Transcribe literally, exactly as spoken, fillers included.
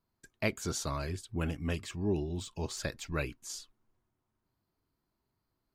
exercised when it makes rules or sets rates.